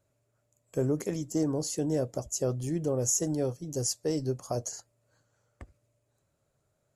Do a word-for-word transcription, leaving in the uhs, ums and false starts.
La localité est mentionnée à partir du dans la seigneurie d'Aspet et de Prat.